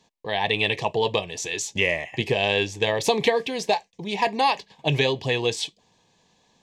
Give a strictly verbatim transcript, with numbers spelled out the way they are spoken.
we're adding in a couple of bonuses. Yeah. Because there are some characters that we had not unveiled playlists